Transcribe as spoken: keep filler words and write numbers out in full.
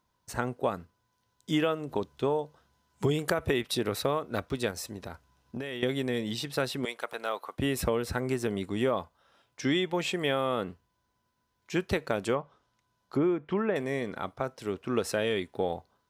상권 이런 곳도 무인 카페 입지로서 나쁘지 않습니다. 네, 여기는 이십사 시 무인 카페 나우커피 서울 상계점이고요. 주위 보시면 주택가죠. 그 둘레는 아파트로 둘러싸여 있고